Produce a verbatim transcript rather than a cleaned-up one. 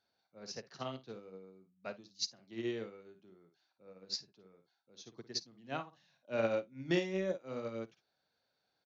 euh, cette crainte euh, bah, de se distinguer, euh, de euh, cette, euh, ce côté snobinard. Euh, mais euh,